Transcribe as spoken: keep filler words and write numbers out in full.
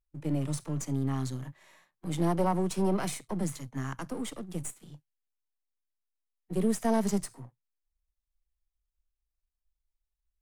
Vinny rozpolcený názor. Možná byla vůči něm až obezřetná, a to už od dětství. Vyrůstala v Řecku.